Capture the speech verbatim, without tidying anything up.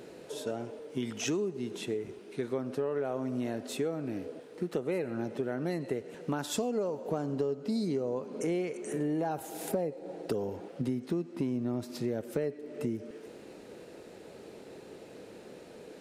il giudice che controlla ogni azione. Tutto vero, naturalmente, ma solo quando Dio è l'affetto di tutti i nostri affetti.